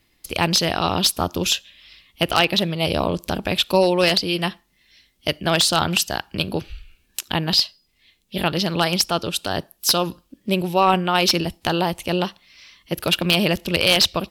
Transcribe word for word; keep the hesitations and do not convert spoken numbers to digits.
N C A-status, että aikaisemmin ei ole ollut tarpeeksi kouluja siinä, että ne olisi saanut sitä niin kuin N S-virallisen lain statusta, että se on niin kuin vaan naisille tällä hetkellä, että koska miehille tuli e-sport